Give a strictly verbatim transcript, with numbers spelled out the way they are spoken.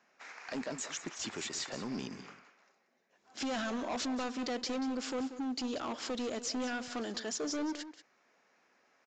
Ein ganz spezifisches Phänomen. Wir haben offenbar wieder Themen gefunden, die auch für die Erzieher von Interesse sind.